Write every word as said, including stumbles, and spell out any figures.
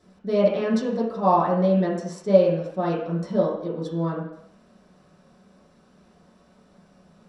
They had answered the call, and they meant to stay in the fight until it was won.